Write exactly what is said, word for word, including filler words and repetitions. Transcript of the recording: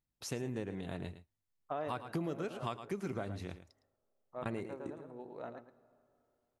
Senin derim yani. Aynen. Hakkı mıdır? Hakkıdır bence. Hakkı Hani tabii canım bu yani